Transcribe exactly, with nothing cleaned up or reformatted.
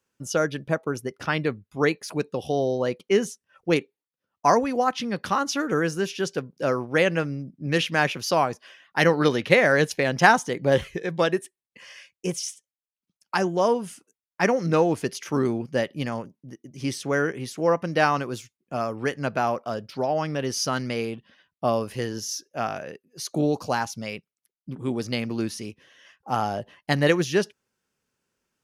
Sergeant Pepper's that kind of breaks with the whole, like, is, wait, are we watching a concert or is this just a, a random mishmash of songs? I don't really care. It's fantastic, but, but it's, it's, I love, I don't know if it's true that, you know, he swear, he swore up and down it was uh, written about a drawing that his son made of his uh, school classmate who was named Lucy. Uh, and that it was just